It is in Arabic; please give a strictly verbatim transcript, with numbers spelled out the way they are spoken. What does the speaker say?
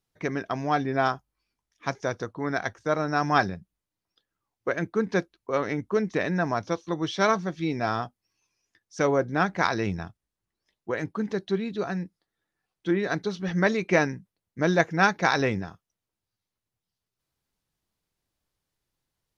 من أموالنا حتى تكون أكثرنا مالا، وإن كنت وإن كنت إنما تطلب الشرف فينا سودناك علينا، وإن كنت تريد أن تريد أن تصبح ملكا ملكناك علينا.